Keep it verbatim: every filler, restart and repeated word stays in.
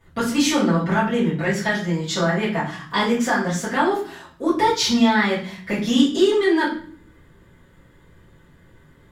посвященного проблеме происхождения человека, Александр Соколов уточняет, какие именно